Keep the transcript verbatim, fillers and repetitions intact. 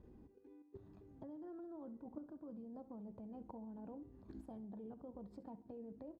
എന്നിട്ട് നമ്മൾ നോട്ട്ബുക്കൊക്കെ പൊതിയുന്ന പോലെ തന്നെ കോർണറും സെൻറ്ററിലൊക്കെ കുറച്ച് കട്ട് ചെയ്തിട്ട്